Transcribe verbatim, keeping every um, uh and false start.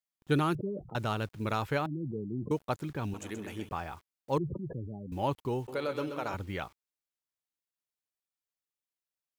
چنانچہ عدالت مرافعہ نے گولن کو قتل کا مجرم نہیں پایا اور اس کی سزائے موت کو کالعدم قرار دیا۔